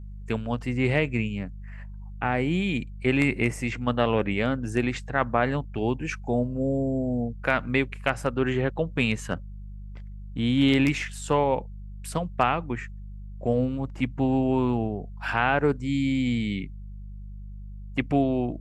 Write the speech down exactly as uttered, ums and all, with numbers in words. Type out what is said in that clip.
tem um monte de regrinha. Aí ele, esses Mandalorianos, eles trabalham todos como ca- meio que caçadores de recompensa. E eles só são pagos com o tipo raro de tipo